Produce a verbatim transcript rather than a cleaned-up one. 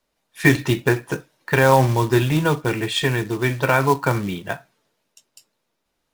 Phil Tippett creò un modellino per le scene dove il drago cammina.